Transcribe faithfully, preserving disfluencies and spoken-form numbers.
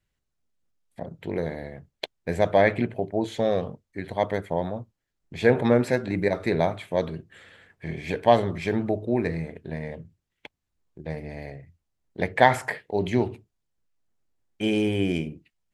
Enfin, tous les, les appareils qu'ils proposent sont ultra performants. J'aime quand même cette liberté-là, tu vois, de, j'ai- par exemple, j'aime beaucoup les, les, les, les casques audio. Et